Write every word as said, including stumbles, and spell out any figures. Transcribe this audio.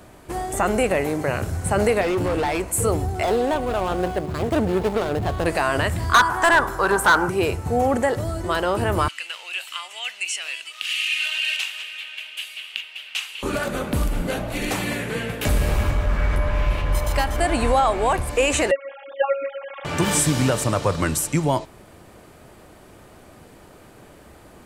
സന്ധ്യ കഴിയുമ്പോഴാണ് സന്ധ്യ കഴിയുമ്പോൾ ലൈറ്റ്സും എല്ലാം കൂടെ വന്നിട്ട് ഭയങ്കര ബ്യൂട്ടിഫുൾ ആണ് ഖത്തർ കാണാൻ. അത്തരം ഒരു സന്ധ്യയെ കൂടുതൽ മനോഹരമാക്കുന്ന ഒരു അവാർഡ് നിശ വരുന്നു. ഖത്തർ യുവ അവാർഡ്സ് ഏഷ്യൻ തുളസി വിലാസൻ അപ്പാർട്ട്മെന്റ്സ് യുവ